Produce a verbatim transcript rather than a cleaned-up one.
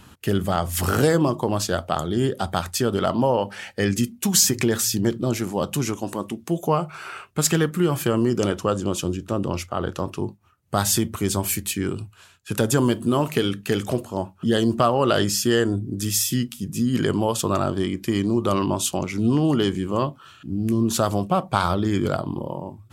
qu'elle va vraiment commencer à parler à partir de la mort. Elle dit tout s'éclaircit. Maintenant, je vois tout, je comprends tout. Pourquoi? Parce qu'elle est plus enfermée dans les trois dimensions du temps dont je parlais tantôt. Passé, présent, futur. C'est-à-dire maintenant qu'elle, qu'elle comprend. Il y a une parole haïtienne d'ici qui dit les morts sont dans la vérité et nous dans le mensonge. Nous, les vivants, nous ne savons pas parler de la mort.